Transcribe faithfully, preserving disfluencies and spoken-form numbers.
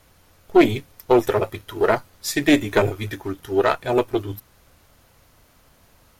Qui, oltre alla pittura, si dedica alla viticoltura e alla produzione.